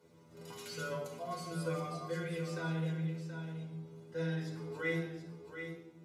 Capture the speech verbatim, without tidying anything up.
So awesome sauce, very exciting, exciting. That is great, great.